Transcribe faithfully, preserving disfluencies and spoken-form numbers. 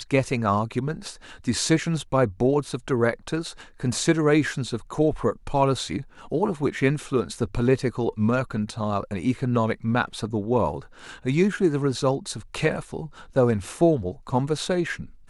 getting arguments, decisions by boards of directors, considerations of corporate policy, all of which influence the political, mercantile, and economic maps of the world, are usually the results of careful, though informal, conversation.